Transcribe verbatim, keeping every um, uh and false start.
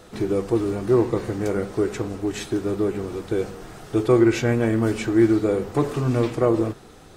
Da poduzmemo bilo kakve mjere koje će omogućiti da dođemo do, te, do tog rješenja, imajući u vidu da je potpuno neopravdano.